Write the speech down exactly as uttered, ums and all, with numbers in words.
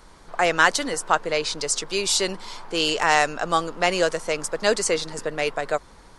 I imagine is population distribution, the um, among many other things, but no decision has been made by government.